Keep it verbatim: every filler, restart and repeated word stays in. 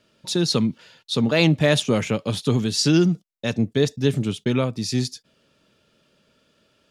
til som, som ren pass rusher og stå ved siden af den bedste defensive spiller de sidste